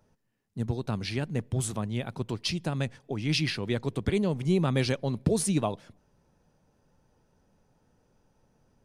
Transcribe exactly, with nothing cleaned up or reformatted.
Nebolo tam žiadne pozvanie, ako to čítame o Ježišovi, ako to pri ňom vnímame, že on pozýval.